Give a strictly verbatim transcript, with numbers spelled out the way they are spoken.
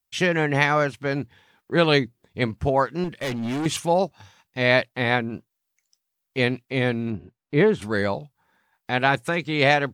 and how it's been really important and useful and, and in in Israel. And I think he had a